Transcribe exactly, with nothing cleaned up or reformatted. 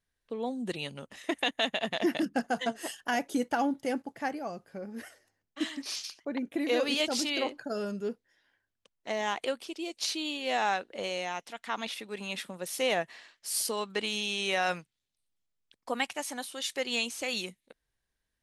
Londrino. Aqui tá um tempo carioca. Por incrível, Eu ia estamos te, trocando. é, eu queria te é, trocar umas figurinhas com você sobre ah, como é que está sendo a sua experiência aí.